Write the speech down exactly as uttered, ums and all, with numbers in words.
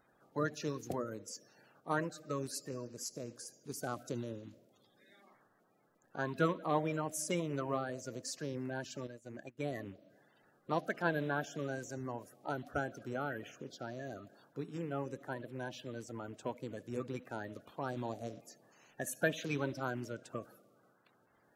Churchill's words, aren't those still the stakes this afternoon? And don't, are we not seeing the rise of extreme nationalism again? Not the kind of nationalism of, I'm proud to be Irish, which I am, but you know the kind of nationalism I'm talking about, the ugly kind, the primal hate, especially when times are tough.